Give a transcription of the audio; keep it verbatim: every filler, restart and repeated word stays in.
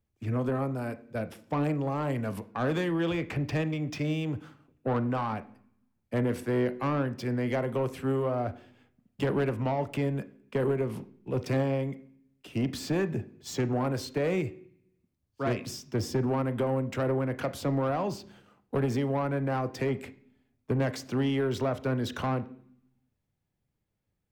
you know, they're on that, that fine line of, are they really a contending team or not? And if they aren't, and they got to go through, uh, get rid of Malkin, get rid of Letang, keep Sid. Sid want to stay. Right. Does, does Sid want to go and try to win a cup somewhere else? Or does he want to now take the next three years left on his con?